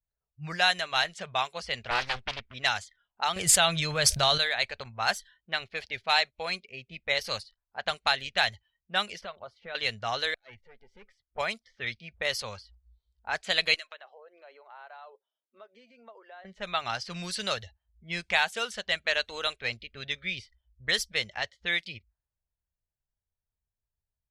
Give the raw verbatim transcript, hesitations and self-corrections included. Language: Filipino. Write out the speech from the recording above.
Mula naman sa Bangko Sentral ng Pilipinas, ang isang U S dollar ay katumbas ng fifty-five point eight zero pesos at ang palitan ng isang Australian dollar ay thirty-six point three zero pesos. At sa lagay ng panahon ngayong araw, magiging maulan sa mga sumusunod. Newcastle sa temperaturang twenty-two degrees, Brisbane at thirty,